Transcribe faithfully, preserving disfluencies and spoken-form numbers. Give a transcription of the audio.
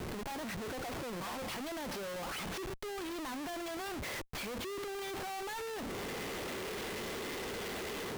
도달을 가져갈 수 있는 거 당연하죠. 아직도 이 난강령은 제주도에서만